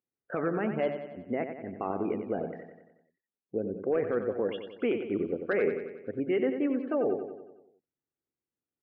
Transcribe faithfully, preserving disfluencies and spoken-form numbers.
Cover my head, neck, and body and legs." When the boy heard the horse speak, he was afraid, but he did as he was told.